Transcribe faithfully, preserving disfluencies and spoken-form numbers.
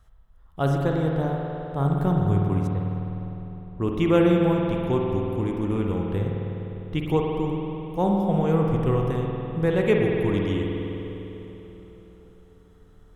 আজিকালি এটা টান কাম হৈ পৰিছে। প্ৰতিবাৰেই মই টিকট বুক কৰিবলৈ লওঁতে টিকটটো কম সময়ৰ ভিতৰতে বেলেগে বুক কৰি দিয়ে।